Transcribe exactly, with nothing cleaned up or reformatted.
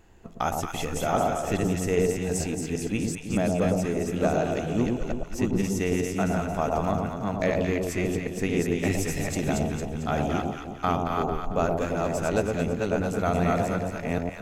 Asif Shahzad, Sydney से Haseeb Rizvi, Melbourne से बिलाल अय्यूब, Sydney से अना फातिमा, एडिलेड से सैयद एहसन जिलानी। आइए आपको बारगाह रिसालत में नजराना